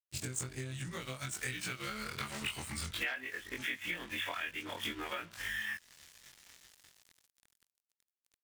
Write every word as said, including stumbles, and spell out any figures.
Das sind eher Jüngere als Ältere davon betroffen sind. Ja, es infizieren sich vor allen Dingen auch Jüngere.